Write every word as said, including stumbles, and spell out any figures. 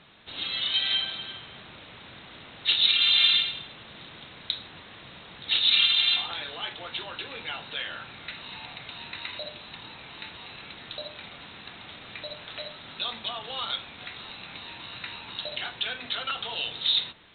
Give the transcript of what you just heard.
Number one, Captain Knuckles.